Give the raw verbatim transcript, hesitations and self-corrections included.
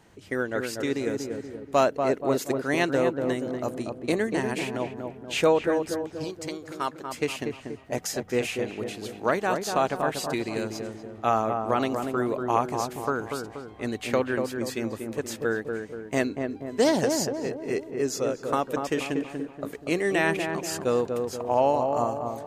here in our studios, but it was the grand opening of the International Children's Painting Competition Exhibition, which is right outside of our studios, uh, running through August first in the Children's Museum of Pittsburgh. And this is a competition of international scope. It's all